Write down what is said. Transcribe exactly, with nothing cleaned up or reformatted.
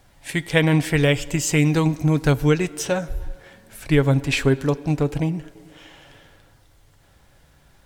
Viele kennen vielleicht die Sendung nur der Wurlitzer. Früher waren die Schallplatten da drin.